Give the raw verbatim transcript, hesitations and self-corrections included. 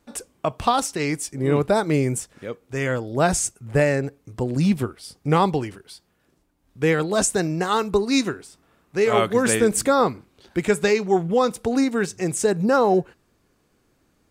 apostates, and you know what that means? Yep. They are less than believers, non-believers. They are less than non-believers. They are oh, worse they... than scum because they were once believers and said no.